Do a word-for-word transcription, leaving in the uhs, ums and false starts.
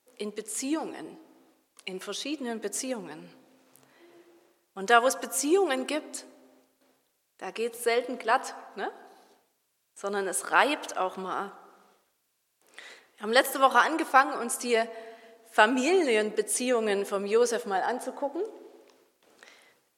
in Beziehungen, in verschiedenen Beziehungen. Und da, wo es Beziehungen gibt, da geht es selten glatt, ne? Sondern es reibt auch mal. Wir haben letzte Woche angefangen, uns die Familienbeziehungen vom Josef mal anzugucken.